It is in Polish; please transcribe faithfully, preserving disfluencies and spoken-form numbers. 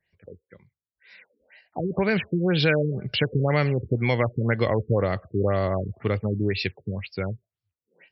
z treścią. Ale powiem szczerze, że przekonała mnie przedmowa samego autora, która, która znajduje się w książce.